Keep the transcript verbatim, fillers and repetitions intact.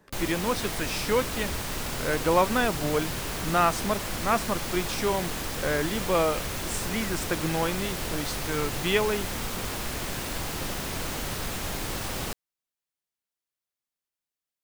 Переносятся щеки, э, головная боль, насморк. Насморк причем э, либо слизисто-гнойный, то есть э, белый.